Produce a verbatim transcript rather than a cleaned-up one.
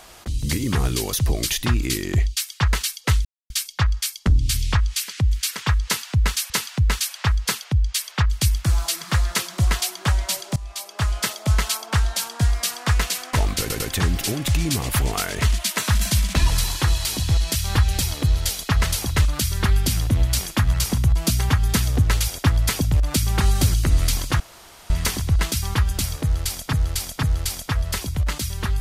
gemallos punkt de Kompetent und GEMA-frei.